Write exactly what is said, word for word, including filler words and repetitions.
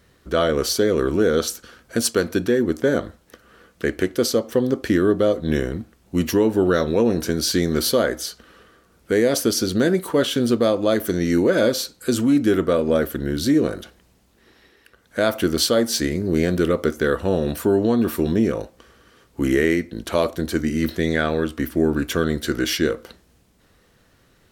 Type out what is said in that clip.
dial a sailor list, and spent the day with them. They picked us up from the pier about noon. We drove around Wellington seeing the sights. They asked us as many questions about life in the U S as we did about life in New Zealand. After the sightseeing, we ended up at their home for a wonderful meal. We ate and talked into the evening hours before returning to the ship.